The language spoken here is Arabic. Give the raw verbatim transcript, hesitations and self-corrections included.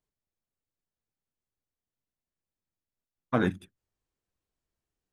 عليك.